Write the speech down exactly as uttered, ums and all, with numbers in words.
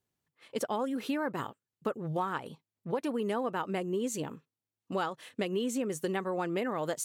It's all you hear about. But why? What do we know about magnesium? Well, magnesium is the number one mineral that